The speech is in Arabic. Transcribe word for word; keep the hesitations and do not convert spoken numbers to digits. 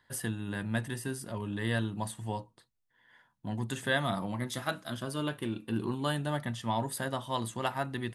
بس الماتريسز او اللي هي المصفوفات، ما كنتش فاهمها، وما كانش حد، انا مش عايز اقول لك ال- الاونلاين ده ما كانش معروف ساعتها خالص، ولا حد